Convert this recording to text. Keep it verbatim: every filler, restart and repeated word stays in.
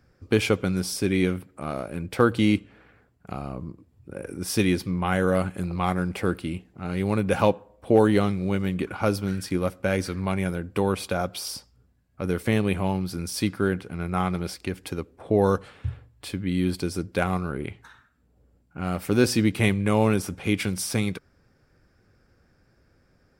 bishop in this city of uh, in Turkey. Um, the city is Myra in modern Turkey. Uh, he wanted to help poor young women get husbands. He left bags of money on their doorsteps of their family homes in secret, an anonymous gift to the poor to be used as a dowry. Uh, for this, he became known as the patron saint.